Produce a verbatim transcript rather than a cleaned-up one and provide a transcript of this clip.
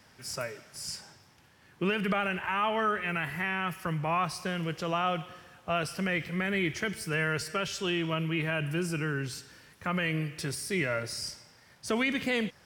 sites. We lived about an hour and a half from Boston, which allowed us to make many trips there, especially when we had visitors coming to see us. So we became